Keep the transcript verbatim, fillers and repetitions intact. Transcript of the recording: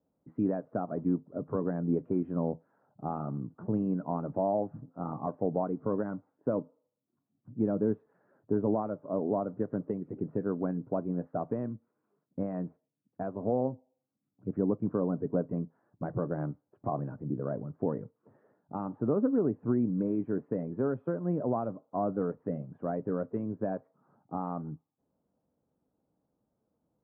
see that stuff. I do uh, program the occasional um, clean on Evolve, uh, our full body program. So, you know, there's there's a lot of a lot of different things to consider when plugging this stuff in. And as a whole, if you're looking for Olympic lifting, my program is probably not going to be the right one for you. Um, so those are really three major things. There are certainly a lot of other things, right? There are things that um,